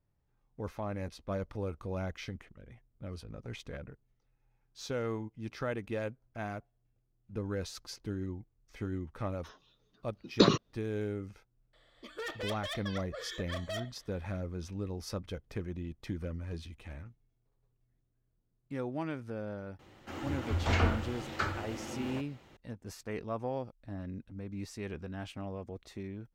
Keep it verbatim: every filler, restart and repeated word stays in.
or financed by a political action committee. That was another standard. So you try to get at the risks through through kind of objective black and white standards that have as little subjectivity to them as you can. You know, one of the one of the challenges I see at the state level, and maybe you see it at the national level too,